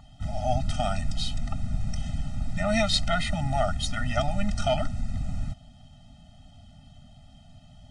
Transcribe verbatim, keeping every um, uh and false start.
all times. They only have special marks. They're yellow in color.